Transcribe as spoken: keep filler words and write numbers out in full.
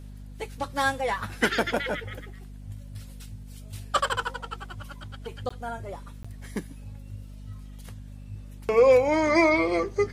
TikTok na lang kaya. TikTok na lang kaya.